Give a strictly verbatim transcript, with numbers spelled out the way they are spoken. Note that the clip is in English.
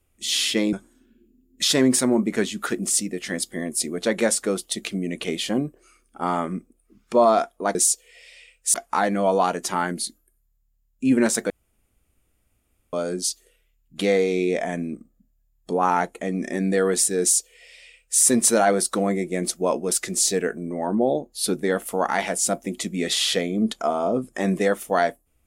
shame, shaming someone because you couldn't see the transparency, which I guess goes to communication. Um, but like this, I know a lot of times, even as like a was gay and black, and, and there was this sense that I was going against what was considered normal. So therefore I had something to be ashamed of. And therefore I